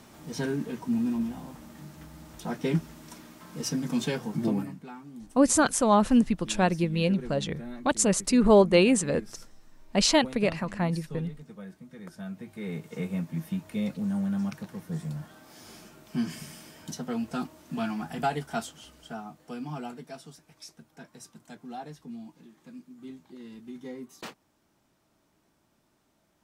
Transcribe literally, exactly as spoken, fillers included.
Ese es el, el común denominador. ¿Sabes qué? Ese es mi consejo. Tomen un plan. Oh, it's not so often that people try to give me any pleasure, much less two whole days of it. I shan't forget how kind you've been. Hmm. Esa pregunta, bueno, hay varios casos. O sea, podemos hablar de casos espectac espectaculares como el Bill, eh, Bill Gates.